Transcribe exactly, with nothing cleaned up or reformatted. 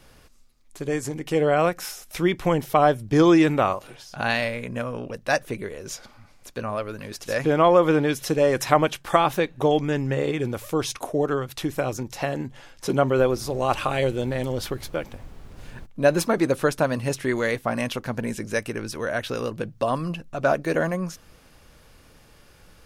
Today's indicator, Alex, three point five billion dollars. I know what that figure is. It's been all over the news today. It's been all over the news today. It's how much profit Goldman made in the first quarter of two thousand ten. It's a number that was a lot higher than analysts were expecting. Now, this might be the first time in history where a financial company's executives were actually a little bit bummed about good earnings.